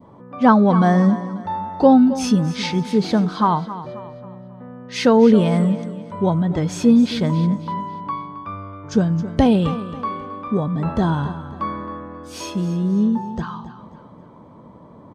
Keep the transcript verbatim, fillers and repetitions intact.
让我们恭请十字圣号，收敛我们的心神，准备我们的祈祷。